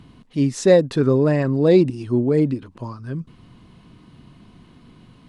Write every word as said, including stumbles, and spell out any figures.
He said to the landlady who waited upon him,